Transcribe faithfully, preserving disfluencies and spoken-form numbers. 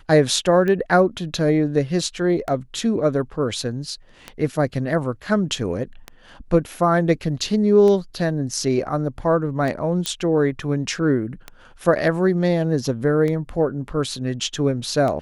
I have started out to tell you the history of two other persons, if I can ever come to it, but find a continual tendency on the part of my own story to intrude, for every man is a very important personage to himself.